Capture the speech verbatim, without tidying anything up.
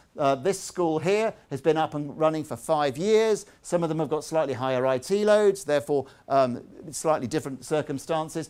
Uh, this school here has been up and running for five years. Some of them have got slightly higher I T loads, therefore um, slightly different circumstances.